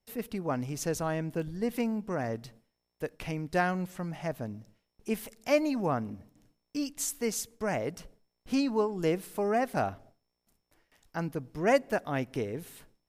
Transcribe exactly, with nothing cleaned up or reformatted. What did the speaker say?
fifty-one, he says, I am the living bread that came down from heaven. If anyone eats this bread, he will live forever. And the bread that I give